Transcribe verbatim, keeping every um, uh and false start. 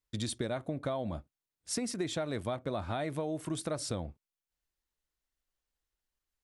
de esperar com calma, sem se deixar levar pela raiva ou frustração.